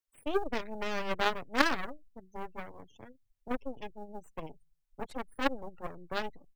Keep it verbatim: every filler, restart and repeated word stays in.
Seeing that you know about it now, observed our usher, looking into his face, which had suddenly grown brighter.